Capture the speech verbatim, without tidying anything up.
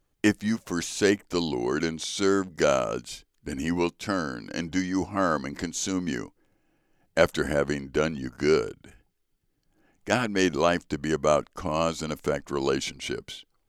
If you forsake the Lord and serve gods, then he will turn and do you harm and consume you, after having done you good. God made life to be about cause and effect relationships.